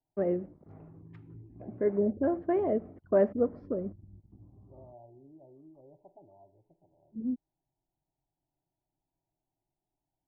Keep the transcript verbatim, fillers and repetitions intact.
Mas a pergunta foi essa. Quais essas opções? É, aí, aí, aí é sacanagem, é sacanagem.